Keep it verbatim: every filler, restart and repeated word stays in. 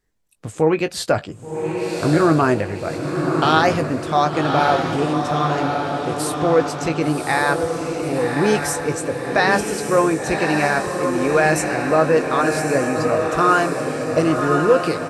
Before we get to Stuckey, I'm going to remind everybody, I have been talking about Game Time, its sports ticketing app, for weeks. It's the fastest growing ticketing app in the U S. I love it. Honestly, I use it all the time. And if you're looking